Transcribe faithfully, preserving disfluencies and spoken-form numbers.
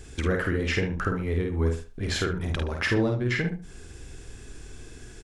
Is recreation permeated with a certain intellectual ambition?